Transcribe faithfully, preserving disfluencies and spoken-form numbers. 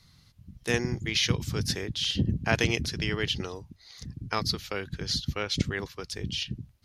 Then reshot footage, adding it to the original, out-of-focus first reel footage.